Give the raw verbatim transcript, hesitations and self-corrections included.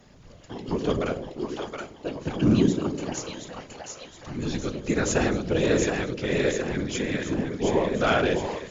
Musico tira sempre, sempre, sempre, sempre, può dare